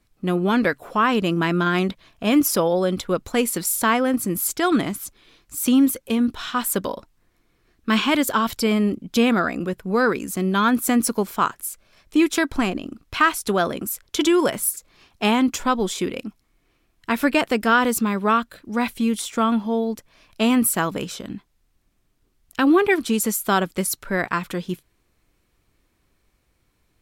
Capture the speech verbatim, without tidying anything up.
No wonder quieting my mind and soul into a place of silence and stillness seems impossible. My head is often jammering with worries and nonsensical thoughts, future planning, past dwellings, to-do lists, and troubleshooting. I forget that God is my rock, refuge, stronghold, and salvation. I wonder if Jesus thought of this prayer after he